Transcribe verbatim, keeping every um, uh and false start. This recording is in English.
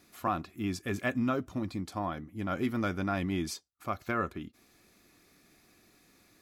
front is, is at no point in time, you know, even though the name is Fuck Therapy,